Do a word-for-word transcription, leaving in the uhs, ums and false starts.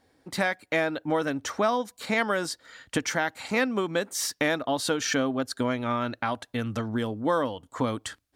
tech and more than twelve cameras to track hand movements and also show what's going on out in the real world. Quote,